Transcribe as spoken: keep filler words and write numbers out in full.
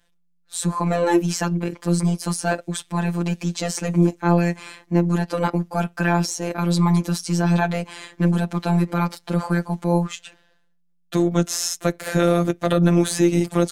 Suchomilné výsadby, to zní, co se úspory vody týče, slibně, ale nebude to na úkor krásy a rozmanitosti zahrady, nebude potom vypadat trochu jako poušť. To vůbec tak vypadat nemusí, konec